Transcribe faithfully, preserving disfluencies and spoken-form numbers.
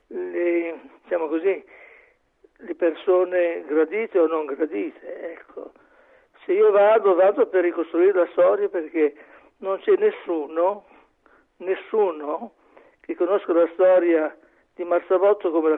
le, diciamo così, le persone gradite o non gradite, ecco. Se io vado, vado per ricostruire la storia, perché non c'è nessuno, nessuno che conosca la storia di Marzabotto come la